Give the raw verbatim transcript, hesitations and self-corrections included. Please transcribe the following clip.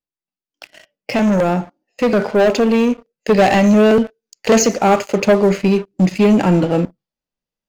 Camera, Figure Quarterly, Figure Annual, Classic Art Photography und vielen anderen.